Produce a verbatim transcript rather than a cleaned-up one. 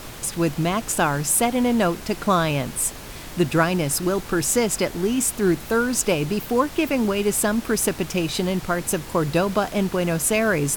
with Maxar said in a note to clients. The dryness will persist at least through Thursday before giving way to some precipitation in parts of Cordoba and Buenos Aires